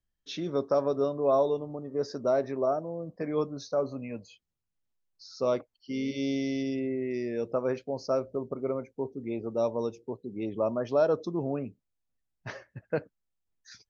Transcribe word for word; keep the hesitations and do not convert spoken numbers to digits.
Eu estava dando aula numa universidade lá no interior dos Estados Unidos. Só que eu estava responsável pelo programa de português, eu dava aula de português lá, mas lá era tudo ruim.